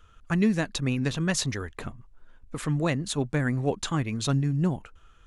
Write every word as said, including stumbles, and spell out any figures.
I knew that to mean that a messenger had come, but from whence or bearing what tidings I knew not.